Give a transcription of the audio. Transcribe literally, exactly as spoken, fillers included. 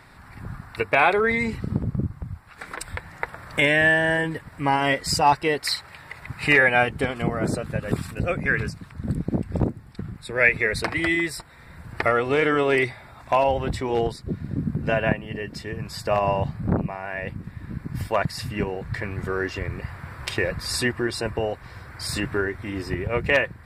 the battery and my socket here, and I don't know where I set that. I just, oh, here it is. So right here. So these are literally all the tools that I needed to install my flex fuel conversion kit. Super simple, super easy. Okay.